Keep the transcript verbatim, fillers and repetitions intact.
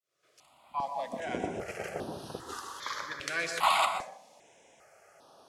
Hop like that. Get a nice